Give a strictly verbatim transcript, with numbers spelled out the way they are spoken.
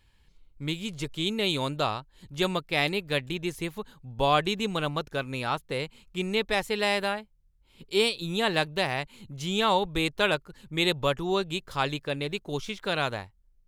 मिगी जकीन नेईं औंदा जे मैकेनिक गड्डी दी सिर्फ बाडी दी मरम्मत करने आस्तै किन्ने पैसे लै दा ऐ! एह् इ'यां लगदा ऐ जि'यां ओह् बेधड़क मेरे बटुए गी खाल्ली करने दी कोशश करा दा ऐ!